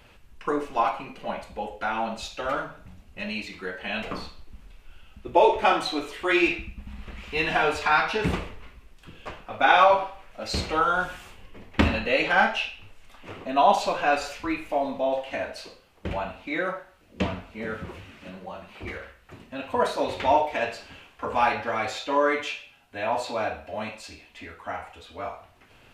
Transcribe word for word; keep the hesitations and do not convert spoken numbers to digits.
proof locking points, both bow and stern, and easy grip handles. The boat comes with three in-house hatches, a bow, a stern, and a day hatch, and also has three foam bulkheads, one here, one here, and one here. And of course those bulkheads provide dry storage. They also add buoyancy to your craft as well.